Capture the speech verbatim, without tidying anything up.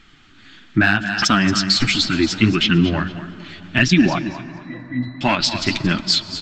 Math, science, social studies, English, and more. As you watch, pause to take notes.